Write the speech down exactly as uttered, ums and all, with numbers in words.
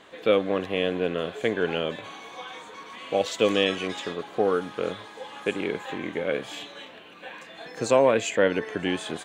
The one hand and a finger nub while still managing to record the video for you guys. Because all I strive to produce is